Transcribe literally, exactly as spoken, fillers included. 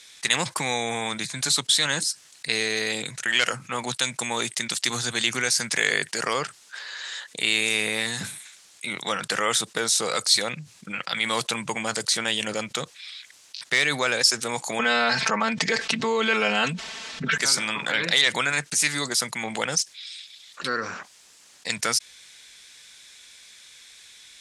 Tenemos como distintas opciones, eh, porque claro, nos gustan como distintos tipos de películas entre terror, eh, y bueno, terror, suspenso, acción. A mí me gustan un poco más de acción, a ella no tanto. Pero igual a veces vemos como unas románticas tipo La La Land, que son, okay. Hay algunas en específico que son como buenas. Claro. Entonces